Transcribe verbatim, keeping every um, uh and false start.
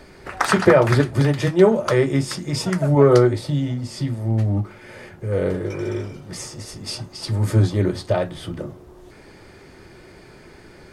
Super, vous êtes, vous êtes géniaux. Et, et, si, et si vous, euh, si, si, vous euh, si, si, si vous faisiez le stade soudain?